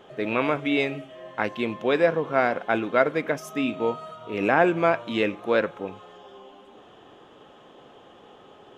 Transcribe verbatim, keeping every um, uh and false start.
tema más bien a quien puede arrojar al lugar de castigo el alma y el cuerpo.